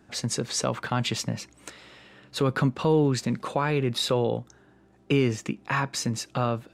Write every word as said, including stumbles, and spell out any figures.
absence of self-consciousness. So a composed and quieted soul is the absence of